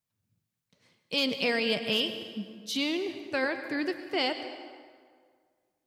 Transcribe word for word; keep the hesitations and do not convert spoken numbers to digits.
In Area eight, June third through the fifth,